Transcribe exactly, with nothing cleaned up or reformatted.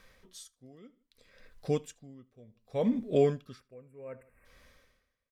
Codeschool, codeschool punkt com und gesponsert